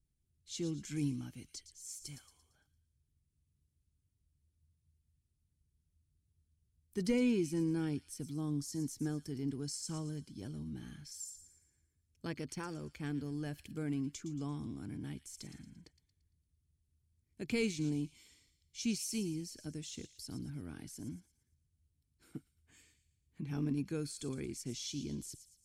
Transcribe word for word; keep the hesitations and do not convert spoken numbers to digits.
She'll dream of it still. The days and nights have long since melted into a solid yellow mass, like a tallow candle left burning too long on a nightstand. Occasionally, she sees other ships on the horizon. And how many ghost stories has she inspired?